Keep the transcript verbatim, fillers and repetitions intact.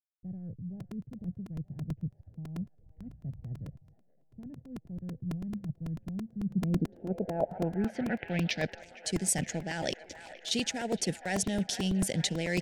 that are what reproductive rights advocates call access deserts. Chronicle reporter Lauren Hepler joins me today to talk about her recent reporting trip to the Central Valley. She traveled to Fresno, Kings, and Tulare